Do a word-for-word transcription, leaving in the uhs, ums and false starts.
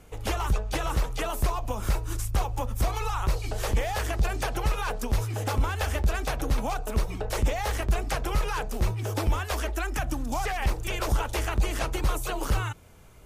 E ela, e ela, e ela sobe, stop, vamos lá. É a retranca de um lado, a mano retranca do outro. É a retranca de um lado, o mano retranca do outro. Tiro, rati, rati, rati, mansa o rã.